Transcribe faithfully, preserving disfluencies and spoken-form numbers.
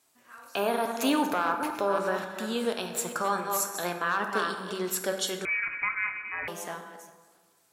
Era tiu bab polvertir enzacons, remarca in dils catschaduns da meisa.